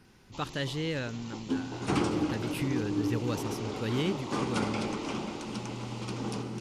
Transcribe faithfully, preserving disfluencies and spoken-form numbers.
Partager, euh, tu as vécu de zéro à cinq cents employés, du coup, euh,